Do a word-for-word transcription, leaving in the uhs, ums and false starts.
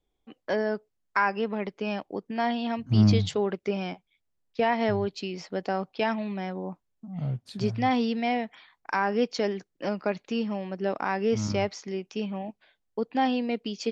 अ, आगे बढ़ते हैं उतना ही हम पीछे हम्म। छोड़ते हैं। क्या है वो चीज, बताओ क्या हूं मैं वो। अच्छा। जितना ही मैं आगे चल अ, करती हूँ, मतलब आगे हम्म। स्टेप्स लेती हूँ, उतना ही मैं पीछे